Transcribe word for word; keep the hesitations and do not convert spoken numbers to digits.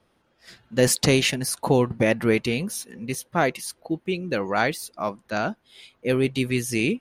The station scored bad ratings, despite scooping the rights of the Eredivisie.